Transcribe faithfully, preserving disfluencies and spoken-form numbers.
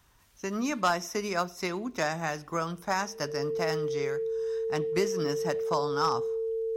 The nearby city of Ceuta has grown faster than Tangier, and business had fallen off.